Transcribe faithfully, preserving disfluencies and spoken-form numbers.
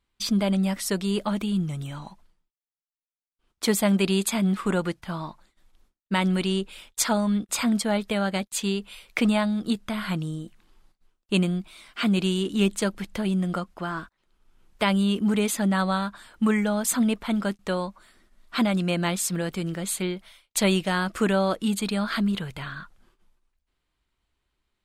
신다는 약속이 어디 있느뇨? 조상들이 잔 후로부터 만물이 처음 창조할 때와 같이 그냥 있다 하니 이는 하늘이 옛적부터 있는 것과 땅이 물에서 나와 물로 성립한 것도 하나님의 말씀으로 된 것을 저희가 불어 잊으려 함이로다.